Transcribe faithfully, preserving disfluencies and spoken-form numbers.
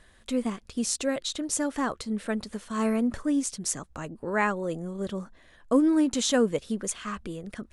After that, he stretched himself out in front of the fire and pleased himself by growling a little, only to show that he was happy and comfortable.